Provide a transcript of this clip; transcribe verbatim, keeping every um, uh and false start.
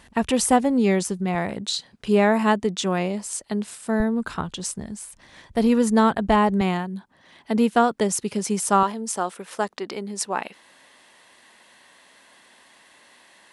After seven years of marriage, Pierre had the joyous and firm consciousness that he was not a bad man, and he felt this because he saw himself reflected in his wife.